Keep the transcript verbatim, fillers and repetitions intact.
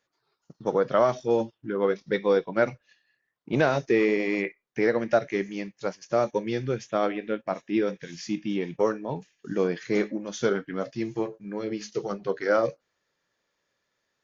un poco de trabajo, luego ve- vengo de comer. Y nada, te, te quería comentar que mientras estaba comiendo, estaba viendo el partido entre el City y el Bournemouth. Lo dejé uno cero el primer tiempo, no he visto cuánto ha quedado.